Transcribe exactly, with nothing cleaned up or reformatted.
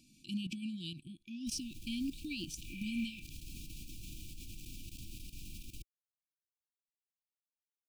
and adrenaline are also increased when that